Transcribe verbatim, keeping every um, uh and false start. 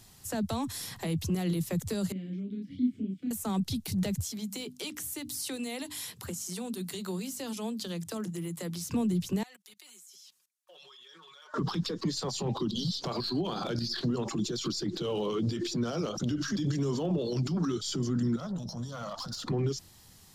sapin. À Épinal, les facteurs et agents de tri font face à un pic d'activité exceptionnel. Précision de Grégory Sergent, directeur de l'établissement d'Épinal P P D C. À peu près quatre mille cinq cents colis par jour à distribuer, en tout cas sur le secteur d'Épinal. Depuis début novembre, on double ce volume-là, donc on est à pratiquement neuf